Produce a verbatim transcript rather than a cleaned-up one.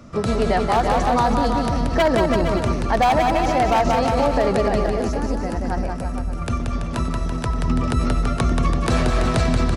की दरख्वास्त समाप्ति कल होगी। अदालत ने शहबाज शरीफ को तलब रही कर रखा है।